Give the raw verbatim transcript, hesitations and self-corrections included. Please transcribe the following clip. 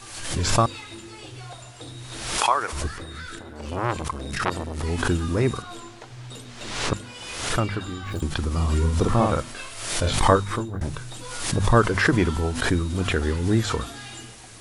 is part of to labor. The contribution to the value of the product as part from rent, the part attributable to material resource.